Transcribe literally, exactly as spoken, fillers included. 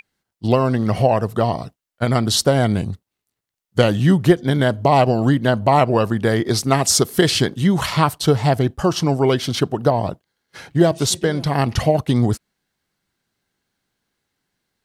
learning the heart of God and understanding that you getting in that Bible and reading that Bible every day is not sufficient. You have to have a personal relationship with God. You have to spend time talking with